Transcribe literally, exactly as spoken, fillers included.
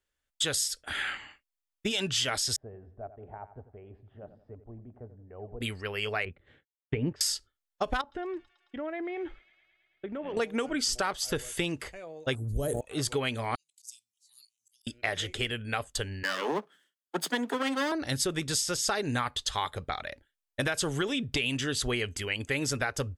just the injustices that they have to face just simply because nobody really, like, thinks about them. You know what I mean? Like, no, like nobody stops to think, like, what is going on. Educated enough to know what's been going on, and so they just decide not to talk about it. And that's a really dangerous way of doing things, and that's a